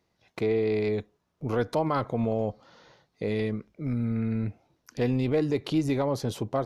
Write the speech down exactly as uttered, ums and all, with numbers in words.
que retoma como eh, mmm, el nivel de Kiss, digamos, en su parte